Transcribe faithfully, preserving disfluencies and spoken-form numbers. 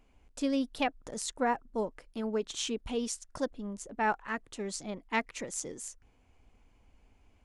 Tilly kept a scrapbook in which she pasted clippings about actors and actresses.